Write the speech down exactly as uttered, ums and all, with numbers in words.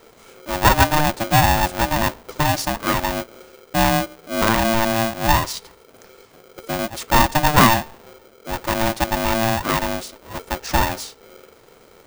Scroll to the right, you'll come into the menu items with the choice